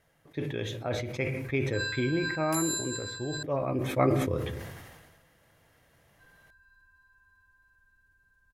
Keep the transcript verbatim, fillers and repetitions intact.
durch Architekt Peter Pelikan und das Hochbauamt Frankfurt.